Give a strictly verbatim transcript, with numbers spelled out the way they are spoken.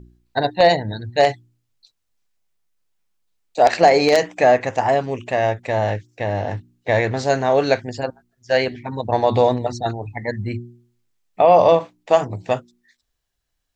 انا فاهم انا فاهم كأخلاقيات ك... كتعامل ك... ك... ك... ك مثلا هقول لك مثال زي محمد رمضان مثلا والحاجات دي. اه اه فاهمك فاهم.